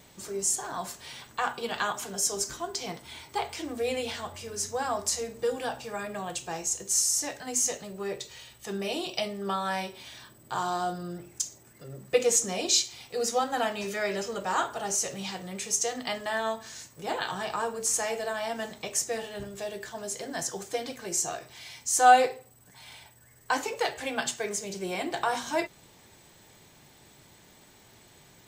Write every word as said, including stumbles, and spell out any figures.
for yourself, out, you know, out from the source content, that can really help you as well to build up your own knowledge base. It's certainly, certainly worked for me in my um, biggest niche. It was one that I knew very little about, but I certainly had an interest in, and now, yeah, I, I would say that I am an expert in inverted commas in this, authentically so. So I think that pretty much brings me to the end. I hope